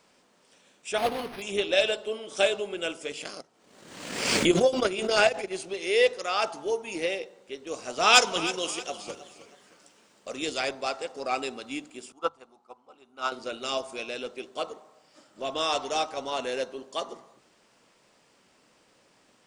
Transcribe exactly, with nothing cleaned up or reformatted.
शहरुन फीहि लैलतुन खैरुम मिन अल्फि शहर, ये वो महीना है कि जिसमें एक रात वो भी है कि जो हजार महीनों से अफजल है। और ये जाहिर बात है कुरान मजीद की सूरत है मुकम्मल, इन्ना अंज़लनाहु फी लैलतिल क़द्र वमा अदराका मा लैलतुल क़द्र।